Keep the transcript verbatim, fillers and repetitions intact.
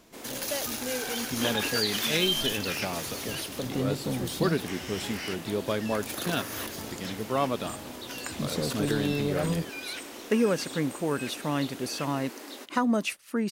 Humanitarian aid to enter Gaza. The U S is reported to be pushing for a deal by March tenth, the beginning of Ramadan. Miles Snyder, N P R News. The U S Supreme Court is trying to decide how much free